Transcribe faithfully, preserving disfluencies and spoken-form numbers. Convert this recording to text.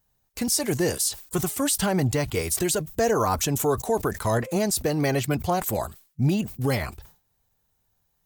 Consider this. For the first time in decades, there's a better option for a corporate card and spend management platform. Meet Ramp.